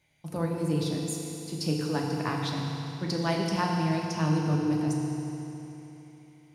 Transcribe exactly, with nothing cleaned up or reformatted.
organizations to take collective action. We're delighted to have Mary Talley Bowden with us.